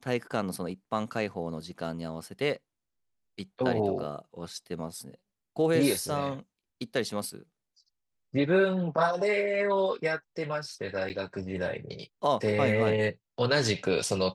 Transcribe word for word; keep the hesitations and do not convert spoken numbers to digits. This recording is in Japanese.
体育館のその一般開放の時間に合わせて行ったりとかをしてますね。浩平さん、行ったりします？自分、バレエをやってまして、大学時代に。あ、で、はいはい。同じく、その